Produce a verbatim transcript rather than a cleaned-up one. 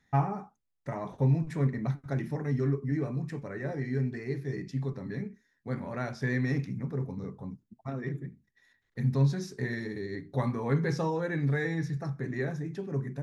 Ah, trabajó mucho en, en Baja California, yo, lo- yo iba mucho para allá, viví en D F de chico también, bueno, ahora C D M X, ¿no? Pero cuando, cuando ah, D F. Entonces, eh, cuando he empezado a ver en redes estas peleas, he dicho, pero ¿qué tal?